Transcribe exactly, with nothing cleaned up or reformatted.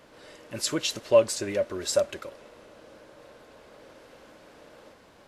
and switch the plugs to the upper receptacle.